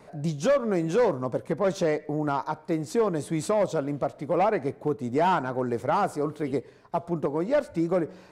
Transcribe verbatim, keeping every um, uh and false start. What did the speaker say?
di giorno in giorno, perché poi c'è una attenzione sui social in particolare che è quotidiana, con le frasi oltre che appunto con gli articoli,